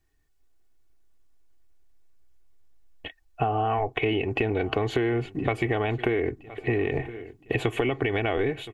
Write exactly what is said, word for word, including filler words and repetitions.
Ah, ok, entiendo. Entonces, básicamente, eh, eso fue la primera vez.